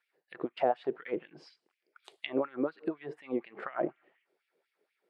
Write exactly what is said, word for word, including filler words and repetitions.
It's called cache hipper agents. And one of the most obvious things you can try